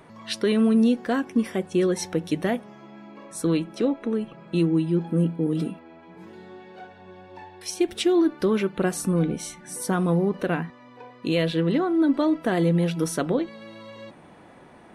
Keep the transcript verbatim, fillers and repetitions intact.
что ему никак не хотелось покидать свой теплый и уютный улей. Все пчелы тоже проснулись с самого утра и оживленно болтали между собой,